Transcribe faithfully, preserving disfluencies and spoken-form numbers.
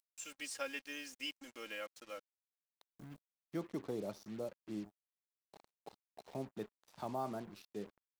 biz hallederiz deyip mi böyle yaptılar? Yok yok hayır aslında e, komple tamamen işte